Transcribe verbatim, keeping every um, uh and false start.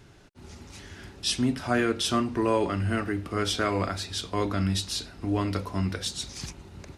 Smith hired John Blow and Henry Purcell as his organists and won the contests.